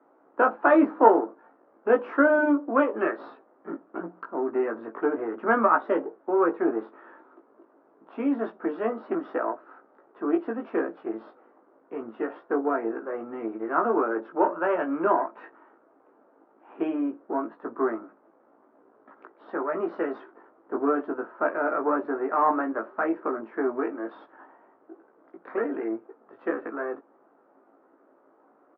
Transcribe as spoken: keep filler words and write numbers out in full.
the faithful, the true witness. Oh dear, there's a clue here. Do you remember I said all the way through this, Jesus presents himself to each of the churches in just the way that they need. In other words, what they are not, he wants to bring. So when he says the words of the uh, words of the Amen, the faithful and true witness, clearly the church at Laodicea